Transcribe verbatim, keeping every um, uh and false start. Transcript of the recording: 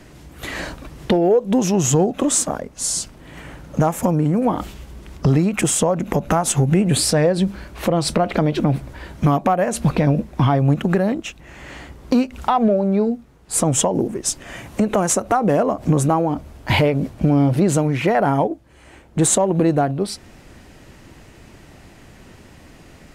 Todos os outros sais da família um A, lítio, sódio, potássio, rubídio, césio, frâncio praticamente não, não aparece porque é um raio muito grande, e amônio são solúveis. Então essa tabela nos dá uma, uma visão geral de solubilidade dos